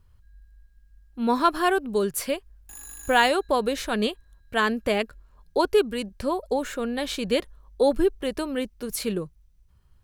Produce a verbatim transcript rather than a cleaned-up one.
মহাভারত বলছে, প্রায়োপবেশনে প্রাণত্যাগ অতি বৃদ্ধ ও সন্ন্যাসীদের অভিপ্রেত মৃত্যু ছিল।